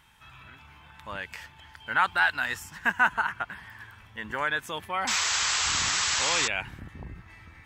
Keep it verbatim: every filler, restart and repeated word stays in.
Like, they're not that nice. Enjoying it so far? Oh yeah.